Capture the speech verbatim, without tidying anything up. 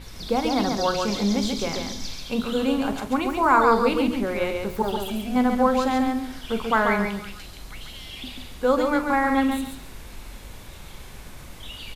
getting an abortion in Michigan, including a twenty-four hour waiting period before receiving an abortion, requiring building requirements,